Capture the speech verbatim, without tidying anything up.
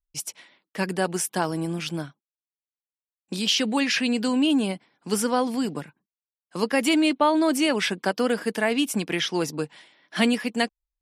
когда бы стала не нужна. Еще большее недоумение вызывал выбор. В академии полно девушек, которых и травить не пришлось бы. Они хоть на